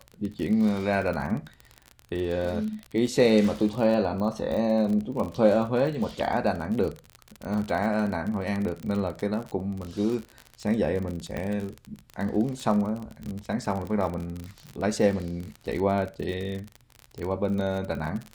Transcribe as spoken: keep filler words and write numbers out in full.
di chuyển ra Đà Nẵng. Thì ừ. cái xe mà tôi thuê là nó sẽ tức là thuê ở Huế nhưng mà trả ở Đà Nẵng được, trả ở Đà Nẵng Hội An được, nên là cái đó cũng mình cứ sáng dậy mình sẽ ăn uống xong á, sáng xong rồi bắt đầu mình lái xe mình chạy qua chạy chạy qua bên Đà Nẵng.